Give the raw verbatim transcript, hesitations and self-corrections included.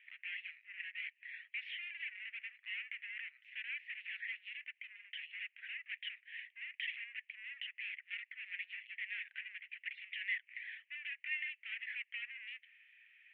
ஆதாயம் உள்ளது. ஆஸ்திரேலியா முழுவதும் ஆண்டுதோறும் சராசரியாக இருபத்தி மூன்று இறப்புகள் மற்றும் நூற்றி எண்பத்தி மூன்று பேர் மருத்துவமனையில் இதனால் அனுமதிக்கப்படுகின்றனர். உங்கள் பிள்ளை பாதுகாப்பான